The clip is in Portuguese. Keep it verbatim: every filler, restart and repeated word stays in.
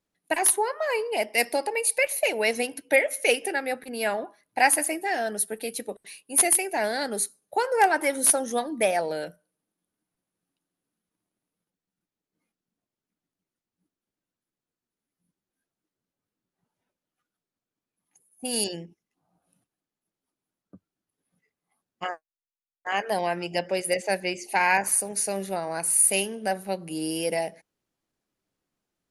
Pra sua mãe, é é totalmente perfeito, o evento perfeito, na minha opinião, pra sessenta anos, porque, tipo, em sessenta anos, quando ela teve o São João dela? Sim. Ah, ah, não, amiga, pois dessa vez faça um São João, acenda a fogueira.